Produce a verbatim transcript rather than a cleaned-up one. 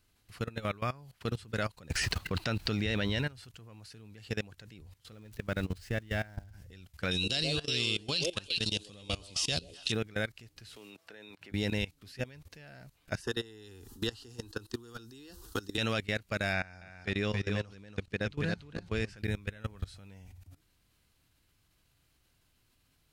fueron evaluados, fueron superados con éxito. Por tanto, el día de mañana nosotros vamos a hacer un viaje demostrativo, solamente para anunciar ya el calendario de vuelta al tren de forma más oficial. Quiero aclarar que este es un tren que viene exclusivamente a hacer eh, viajes entre Antigua y Valdivia. Valdivia no va a quedar para periodos de menos, de menos temperatura, no puede salir en verano por razones